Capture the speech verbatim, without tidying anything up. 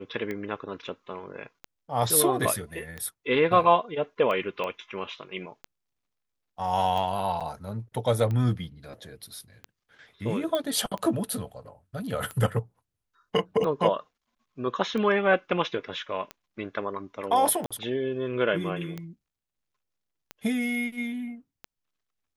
テレビ見なくなっちゃったので。あ、そうですよね。映画がやってはいるとは聞きましたね、今。ああ、なんとかザ・ムービーになっちゃうやつですね。映画で尺持つのかな？何やるんだろう。なんか、昔も映画やってましたよ、確か。忍たま乱太郎は。ああ、そうなんですか。じゅうねんぐらい前にも。へえ。